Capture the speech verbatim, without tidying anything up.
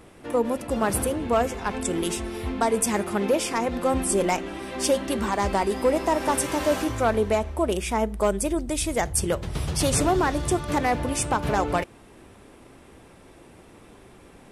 প্রমোদ কুমার সিং, বয়স আটচল্লিশ, বাড়ি ঝাড়খণ্ডের সাহেবগঞ্জ জেলায়। সে একটি ভাড়া গাড়ি করে তার কাছে থাকা একটি ট্রলি ব্যাগ করে সাহেবগঞ্জের উদ্দেশ্যে যাচ্ছিল। সেই সময় মানিকচক থানার পুলিশ পাকড়াও করে।